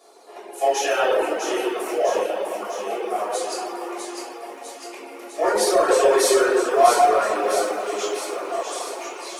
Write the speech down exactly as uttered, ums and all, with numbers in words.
Functionality achieved in the form of power system. Morningstar is always certain to provide variety of applications.